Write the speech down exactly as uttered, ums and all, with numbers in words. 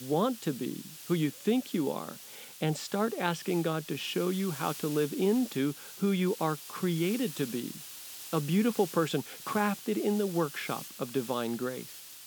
want to be, who you think you are, and start asking God to show you how to live into who you are created to be, a beautiful person crafted in the workshop of divine grace.